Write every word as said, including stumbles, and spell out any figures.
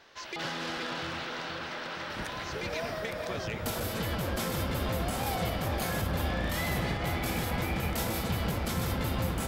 Speaking of Big Pussy.